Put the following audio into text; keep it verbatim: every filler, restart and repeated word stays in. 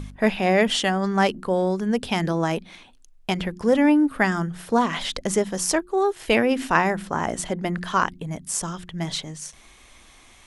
Her hair shone like gold in the candlelight, and her glittering crown flashed as if a circle of fairy fireflies had been caught in its soft meshes.